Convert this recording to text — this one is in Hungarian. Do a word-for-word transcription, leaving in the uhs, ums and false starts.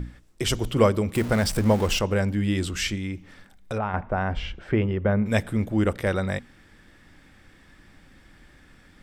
És akkor tulajdonképpen ezt egy magasabb rendű jézusi látás fényében nekünk újra kellene